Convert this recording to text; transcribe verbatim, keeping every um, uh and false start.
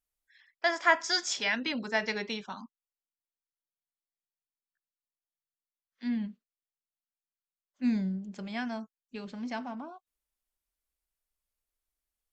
但是他之前并不在这个地方。嗯嗯，怎么样呢？有什么想法吗？